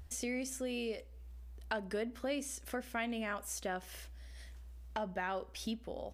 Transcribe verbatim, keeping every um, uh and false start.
Seriously, a good place for finding out stuff about people.